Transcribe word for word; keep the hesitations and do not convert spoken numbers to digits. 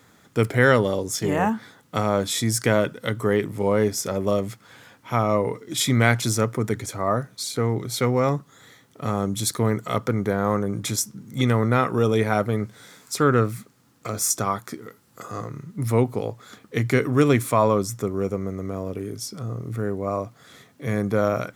the parallels here. Yeah. Uh, she's got a great voice. I love how she matches up with the guitar so so well. Um, just going up and down and just, you know, not really having sort of a stock um, vocal. It go- really follows the rhythm and the melodies um, very well. And uh,